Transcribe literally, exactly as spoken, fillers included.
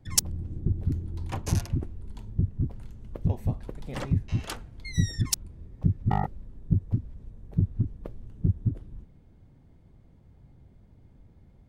Oh fuck, I can't leave.